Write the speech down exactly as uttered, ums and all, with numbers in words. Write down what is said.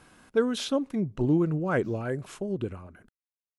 There was something blue and white lying folded on it.